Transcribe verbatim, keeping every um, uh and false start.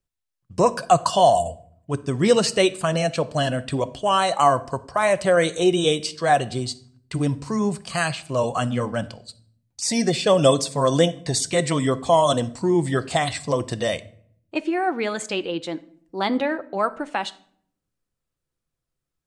Book a call with the Real Estate Financial Planner to apply our proprietary eighty-eight strategies to improve cash flow on your rentals. See the show notes for a link to schedule your call and improve your cash flow today. If you're a real estate agent, lender, or professional,